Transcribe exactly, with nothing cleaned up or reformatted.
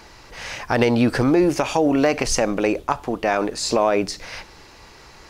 And then you can move the whole leg assembly up or down, it slides.